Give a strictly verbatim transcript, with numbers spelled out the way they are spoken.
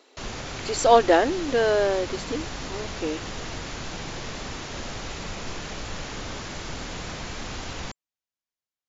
It's all done, the this thing? Okay.